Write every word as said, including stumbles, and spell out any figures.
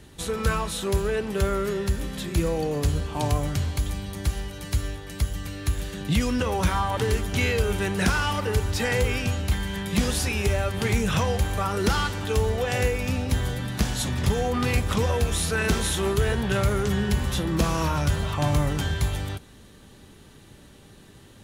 So now surrender to your heart. You know how to give and how to take. You see every hope I locked away. So pull me close and surrender to my heart.